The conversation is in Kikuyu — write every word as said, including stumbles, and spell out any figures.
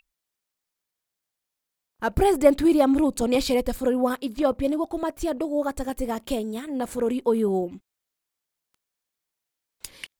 President William Ruto ni acerete bururi wa Ethiopia niguo kumatia ndugu gatagati ga Kenya na bururi uyu.